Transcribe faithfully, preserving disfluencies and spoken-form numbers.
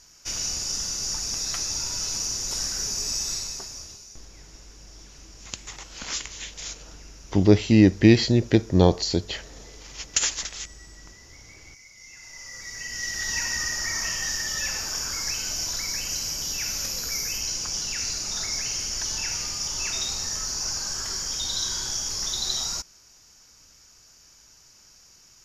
Плохие песни пятнадцать.